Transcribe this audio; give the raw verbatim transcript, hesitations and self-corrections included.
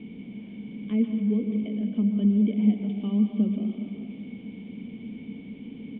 I've worked at a company that had a file server.